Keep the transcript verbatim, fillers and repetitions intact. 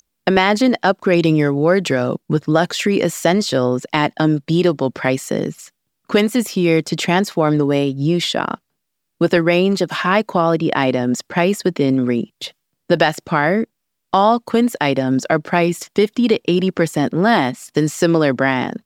Imagine upgrading your wardrobe with luxury essentials at unbeatable prices. Quince is here to transform the way you shop. With a range of high-quality items priced within reach. The best part? All Quince items are priced fifty to eighty percent less than similar brands.